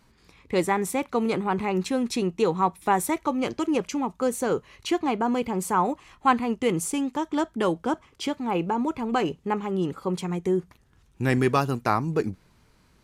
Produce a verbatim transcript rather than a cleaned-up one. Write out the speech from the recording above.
Thời gian xét công nhận hoàn thành chương trình tiểu học và xét công nhận tốt nghiệp trung học cơ sở trước ngày ba mươi tháng sáu, hoàn thành tuyển sinh các lớp đầu cấp trước ngày ba mươi mốt tháng bảy năm hai nghìn không trăm hai mươi tư. Ngày mười ba tháng tám, Bệnh